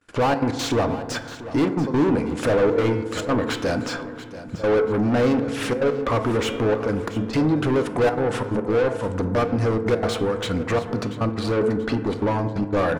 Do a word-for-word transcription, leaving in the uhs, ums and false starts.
Flying slumped, even booning fell away to some extent, though it remained a fairly popular sport and continued to lift gravel from the wharf of the Button Hill Gas Works and drop it to undeserving people's lawns and gardens.